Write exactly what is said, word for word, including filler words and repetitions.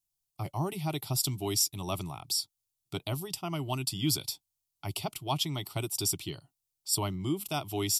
I already had a custom voice in Eleven Labs, but every time I wanted to use it, I kept watching my credits disappear, so I moved that voice